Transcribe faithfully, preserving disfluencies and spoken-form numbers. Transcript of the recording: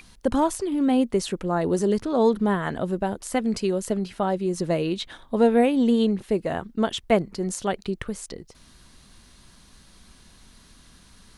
The parson who made this reply was a little old man of about seventy or seventy-five years of age, of a very lean figure, much bent and slightly twisted.